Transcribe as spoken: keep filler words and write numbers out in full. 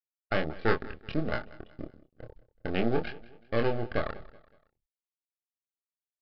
I am serving two master students, in English and in Italian.